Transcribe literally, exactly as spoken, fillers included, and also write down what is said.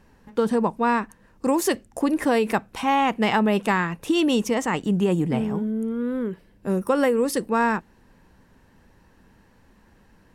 ตัวเธอบอกว่ารู้สึกคุ้นเคยกับแพทย์ในอเมริกาที่มีเชื้อสายอินเดียอยู่แล้วเออก็เลยรู้สึกว่า